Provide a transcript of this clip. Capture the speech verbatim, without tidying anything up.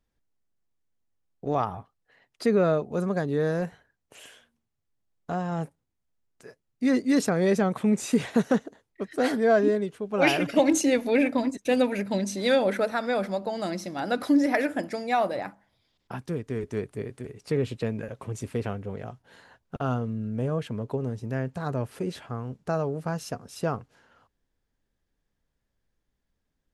哇，这个我怎么感觉啊，越越想越像空气，我钻牛角尖里出不不来了。是空气，不是空气，真的不是空气，因为我说它没有什么功能性嘛，那空气还是很重要的呀。啊，对对对对对，这个是真的，空气非常重要。嗯，没有什么功能性，但是大到非常大到无法想象。